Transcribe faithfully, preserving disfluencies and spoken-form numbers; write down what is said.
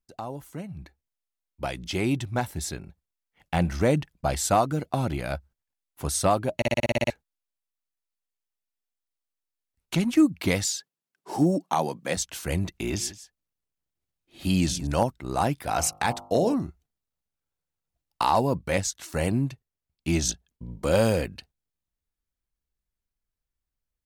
Our Friend by Jade Matheson and read by Sagar Arya for Saga. Can you guess who our best friend is? He's not like us at all. Our best friend is Bird.